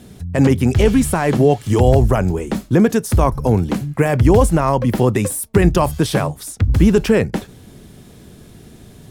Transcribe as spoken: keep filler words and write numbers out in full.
and making every sidewalk your runway. Limited stock only. Grab yours now before they sprint off the shelves. Be the trend.